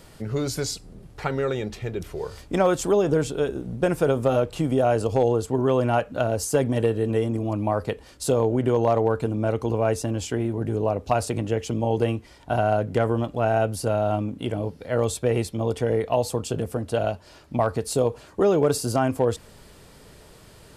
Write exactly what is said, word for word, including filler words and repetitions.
And who's this primarily intended for? You know, it's really, there's a benefit of uh, Q V I as a whole is we're really not uh, segmented into any one market. So we do a lot of work in the medical device industry. We do a lot of plastic injection molding, uh, government labs, um, you know, aerospace, military, all sorts of different uh, markets. So really what it's designed for is